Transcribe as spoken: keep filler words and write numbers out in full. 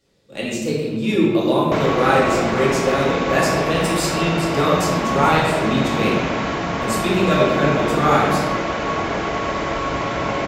And he's taking you along for the ride as he breaks down the best defensive schemes, dunks, and drives from each game. And speaking of incredible drives,